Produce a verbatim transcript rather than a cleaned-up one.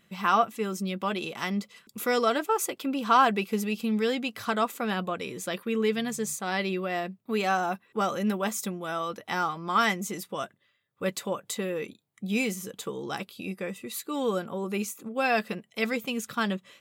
how it feels in your body. And for a lot of us, it can be hard because we can really be cut off from our bodies. Like, we live in a society where we are, well, in the Western world, our minds is what we're taught to use as a tool. Like, you go through school and all these work and everything's kind of